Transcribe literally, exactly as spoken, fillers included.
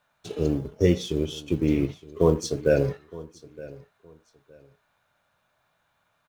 and the Pacers to be coincidental.